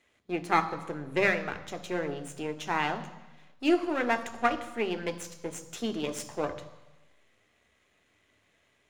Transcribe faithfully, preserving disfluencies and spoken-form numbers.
You talk of them very much at your ease, dear child, you who are left quite free amidst this tedious court.